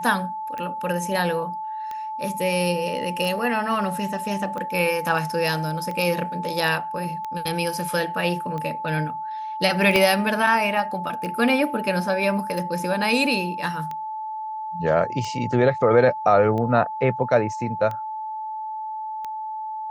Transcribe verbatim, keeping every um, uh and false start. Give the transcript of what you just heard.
están, por, lo- por decir algo. Este, de que, bueno, no, no fui a esta fiesta porque estaba estudiando, no sé qué, y de repente ya, pues, mi amigo se fue del país, como que, bueno, no. La prioridad en verdad era compartir con ellos porque no sabíamos que después iban a ir y, ajá. Ya, y si tuvieras que volver a alguna época distinta,